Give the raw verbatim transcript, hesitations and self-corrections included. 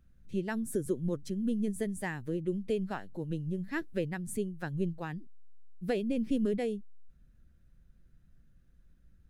thì Long sử dụng một chứng minh nhân dân giả với đúng tên gọi của mình nhưng khác về năm sinh và nguyên quán. Vậy nên khi mới đây,